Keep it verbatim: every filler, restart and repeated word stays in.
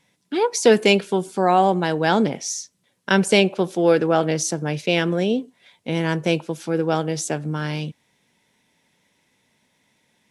I am so thankful for all of my wellness. I'm thankful for the wellness of my family, and I'm thankful for the wellness of my